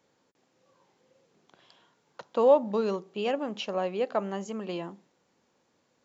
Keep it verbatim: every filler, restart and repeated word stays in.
кто был первым человеком на земле